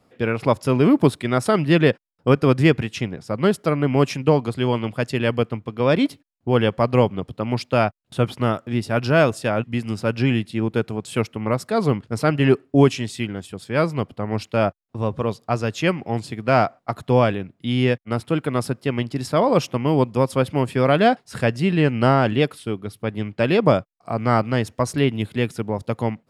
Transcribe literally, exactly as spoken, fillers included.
переросла в целый выпуск, и на самом деле у этого две причины. С одной стороны, мы очень долго с Левоном хотели об этом поговорить более подробно, потому что, собственно, весь agile, вся бизнес-agility и вот это вот все, что мы рассказываем, на самом деле очень сильно все связано, потому что вопрос «а зачем?» он всегда актуален. И настолько нас эта тема интересовала, что мы вот двадцать восьмого февраля сходили на лекцию господина Талеба. Она одна из последних лекций была в таком